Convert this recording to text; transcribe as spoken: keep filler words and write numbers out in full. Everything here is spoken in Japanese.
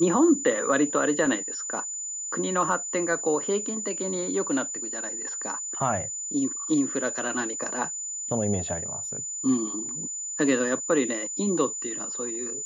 日本って割とあれじゃないですか。国の発展がこう平均的に良くなっていくじゃないですか。はい。イン、インフラから何から。そのイメージあります。うん。だけどやっぱりね、インドっていうのはそういう